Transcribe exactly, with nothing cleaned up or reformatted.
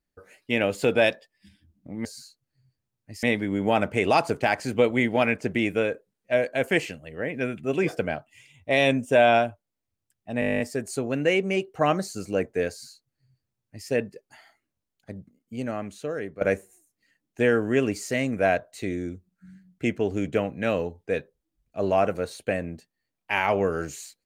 you know, so that maybe we want to pay lots of taxes, but we want it to be the uh, efficiently, right? The, the least yeah. amount. And, uh, and I said, so when they make promises like this, I said, I, you know, I'm sorry, but I, th- they're really saying that to people who don't know that a lot of us spend hours